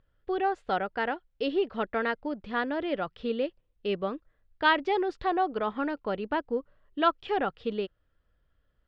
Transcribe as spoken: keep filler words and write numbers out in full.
ପୁର ସରକାର ଏହି ଘଟଣାକୁ ଧ୍ୟାନରେ ରଖିଲେ ଏବଂ କାର୍ଯ୍ୟାନୁଷ୍ଠାନ ଗ୍ରହଣ କରିବାକୁ ଲକ୍ଷ୍ୟ ରଖିଲେ ।